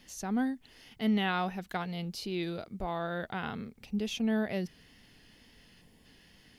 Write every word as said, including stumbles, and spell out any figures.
summer, and now have gotten into bar um, conditioner as